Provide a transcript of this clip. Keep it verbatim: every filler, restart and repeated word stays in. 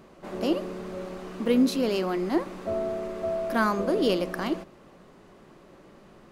பிரிஞ்சி இலை ஒன்று, கிராம்பு, ஏலக்காய்,